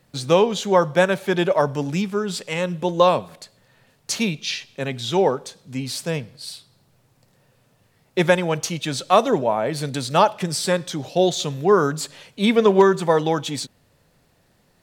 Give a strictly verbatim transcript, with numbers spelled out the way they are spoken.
Those who are benefited are believers and beloved. Teach and exhort these things. If anyone teaches otherwise and does not consent to wholesome words, even the words of our Lord Jesus,